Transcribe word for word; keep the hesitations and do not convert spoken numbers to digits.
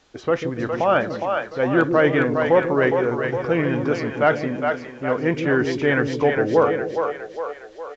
especially with your clients, that you're probably going to incorporate the cleaning and disinfecting, you know, into your standard scope of work.